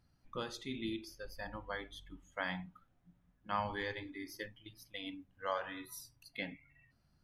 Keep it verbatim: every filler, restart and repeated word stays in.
Kirsty leads the Cenobites to Frank, now wearing recently slain Rory's skin.